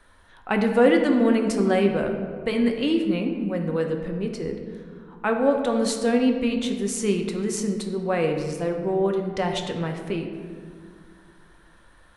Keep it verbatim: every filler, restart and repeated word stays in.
I devoted the morning to labour, but in the evening, when the weather permitted, I walked on the stony beach of the sea to listen to the waves as they roared and dashed at my feet.